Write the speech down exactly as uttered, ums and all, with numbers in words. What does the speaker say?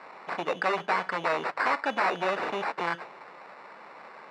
because it goes back a ways. Talk about your sister